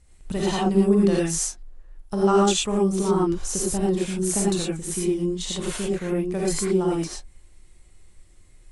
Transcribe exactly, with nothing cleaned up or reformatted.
but it had no windows. A large bronze lamp suspended from the centre of the ceiling shed a flickering, ghostly light.